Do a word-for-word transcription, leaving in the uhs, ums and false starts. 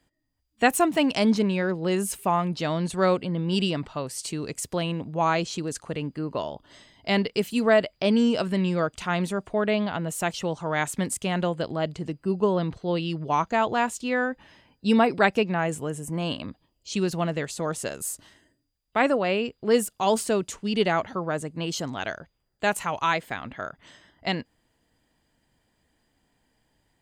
That's something engineer Liz Fong Jones wrote in a Medium post to explain why she was quitting Google. And if you read any of the New York Times reporting on the sexual harassment scandal that led to the Google employee walkout last year, you might recognize Liz's name. She was one of their sources. By the way, Liz also tweeted out her resignation letter. That's how I found her. And